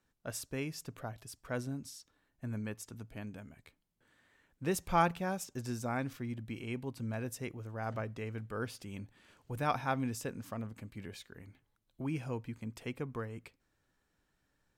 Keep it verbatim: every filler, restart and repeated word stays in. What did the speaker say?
a space to practice presence in the midst of the pandemic. This podcast is designed for you to be able to meditate with Rabbi David Burstein without having to sit in front of a computer screen. We hope you can take a break,